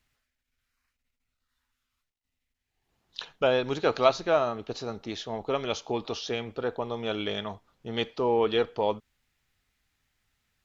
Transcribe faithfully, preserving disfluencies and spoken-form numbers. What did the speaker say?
Beh, musica classica mi piace tantissimo, quella me l'ascolto sempre quando mi alleno. Mi metto gli AirPod.